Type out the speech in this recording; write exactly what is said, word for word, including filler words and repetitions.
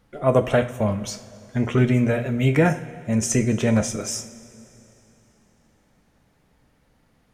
other platforms, including the Amiga and Sega Genesis.